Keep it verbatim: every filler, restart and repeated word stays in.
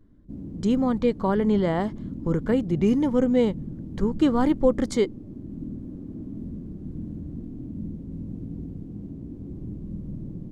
D Monte காலனில ஒரு கை திடீர்னு வருமே, தூக்கி வாரி போட்டுருச்சு.